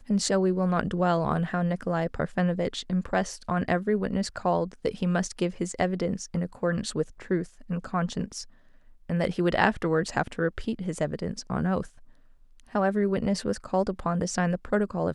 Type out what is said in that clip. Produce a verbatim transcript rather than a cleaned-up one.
And so we will not dwell on how Nikolai Parfenovitch impressed on every witness called that he must give his evidence in accordance with truth and conscience, and that he would afterwards have to repeat his evidence on oath. How every witness was called upon to sign the protocol of